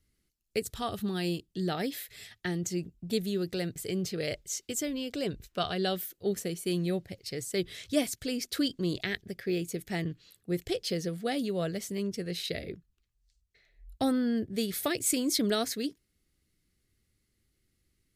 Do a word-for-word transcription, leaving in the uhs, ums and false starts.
it's part of my life, and to give you a glimpse into it, it's only a glimpse, but I love also seeing your pictures. So yes, please tweet me at The Creative Pen with pictures of where you are listening to the show. On the fight scenes from last week,